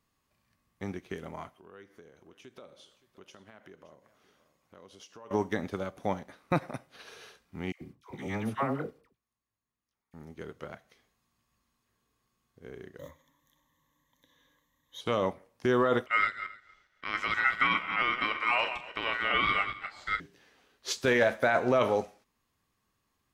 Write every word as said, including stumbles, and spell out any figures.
indicator marker right there, which it does, which I'm happy about. That was a struggle getting to that point. me, put me in front of it. Let me get it back. There you go. So, theoretically, stay at that level